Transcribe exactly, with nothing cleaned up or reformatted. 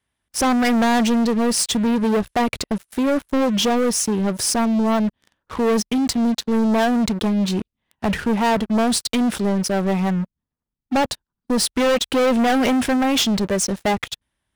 Some imagined this to be the effect of fearful jealousy of someone who was intimately known to Genji, and who had most influence over him. But the spirit gave no information to this effect.